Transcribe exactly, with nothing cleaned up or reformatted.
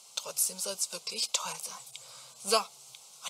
Trotzdem soll es wirklich toll sein. So,